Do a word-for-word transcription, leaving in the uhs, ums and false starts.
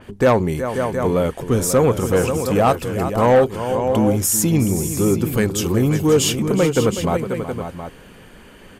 Tell-me, pela cooperação através do teatro em prol do ensino de diferentes línguas e também da matemática.